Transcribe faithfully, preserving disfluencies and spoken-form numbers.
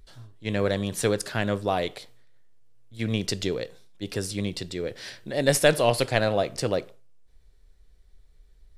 You know what I mean? So it's kind of like you need to do it because you need to do it. In a sense, also kind of like to like